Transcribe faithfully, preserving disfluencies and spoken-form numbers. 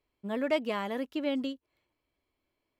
ങ്ങളുടെ ഗാലറിക്ക് വേണ്ടി